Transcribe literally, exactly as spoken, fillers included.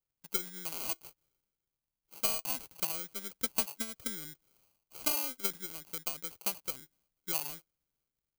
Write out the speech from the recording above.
does not share our scholars of his professional opinion. So, what do you answer about this question? Why?